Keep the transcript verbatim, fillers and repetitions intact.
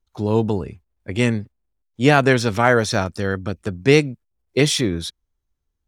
globally. Again, yeah, there's a virus out there, but the big issues